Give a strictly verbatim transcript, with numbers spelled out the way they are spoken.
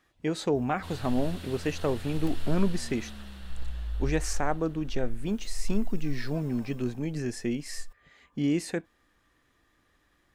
Eu sou o Marcos Ramon e você está ouvindo o Ano Bissexto. Hoje é sábado, dia vinte e cinco de junho de dois mil e dezesseis, e esse é